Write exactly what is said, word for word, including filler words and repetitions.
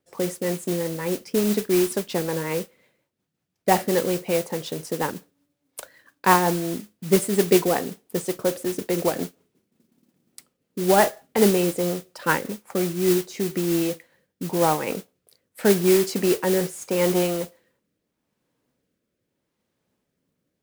placements near nineteen degrees of Gemini, definitely pay attention to them. Um, this is a big one. This eclipse is a big one. What an amazing time for you to be growing, for you to be understanding